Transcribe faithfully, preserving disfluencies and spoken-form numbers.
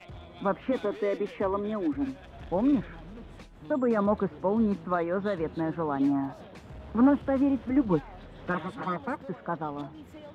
Вообще-то ты обещала мне ужин. Помнишь? Чтобы я мог исполнить свое заветное желание. Вновь поверить в любовь. Даже как ты сказала.